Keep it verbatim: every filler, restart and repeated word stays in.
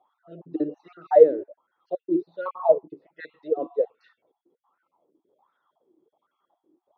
and density higher. So question how defeated the object.